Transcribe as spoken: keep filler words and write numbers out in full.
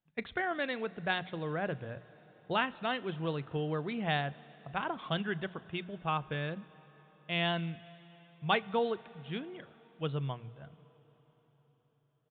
Experimenting with The Bachelorette a bit. Last night was really cool where we had about a hundred different people pop in, and Mike Golick Junior was among them.